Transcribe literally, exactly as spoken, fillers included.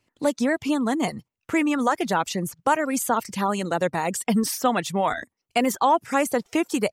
like European linen, premium luggage options, buttery soft Italian leather bags, and so much more. And is all priced at fifty to